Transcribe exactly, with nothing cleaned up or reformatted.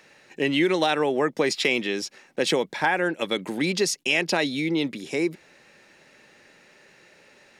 In unilateral workplace changes that show a pattern of egregious anti-union behavior,